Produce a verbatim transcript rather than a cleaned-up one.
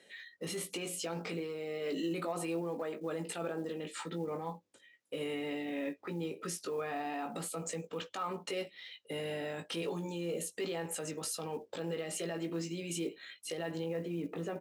se stessi, anche le, le cose che uno poi vuole intraprendere nel futuro, no? E quindi questo è abbastanza importante, eh, che ogni esperienza si possano prendere sia i lati positivi sia i lati negativi. Per esempio